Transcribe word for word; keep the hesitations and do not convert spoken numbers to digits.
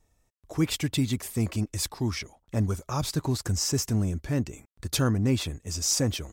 Quick strategic thinking is crucial, and with obstacles consistently impending, determination is essential.